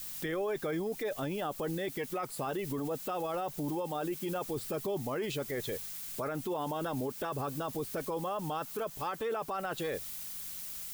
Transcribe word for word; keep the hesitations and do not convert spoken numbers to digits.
તેઓએ કહ્યું કે અહીં આપણને કેટલાક સારી ગુણવત્તાવાળા પૂર્વ માલિકીના પુસ્તકો મળી શકે છે, પરંતુ આમાંના મોટા ભાગના પુસ્તકોમાં માત્ર ફાટેલા પાના છે.